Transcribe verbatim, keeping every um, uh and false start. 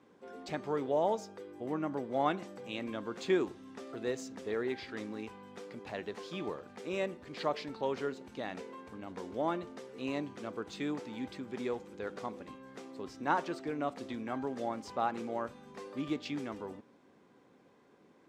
Temporary walls, well, we're number one and number two for this very extremely competitive keyword. And construction enclosures, again, we're number one and number two with the YouTube video for their company. So it's not just good enough to do number one spot anymore. We get you number one.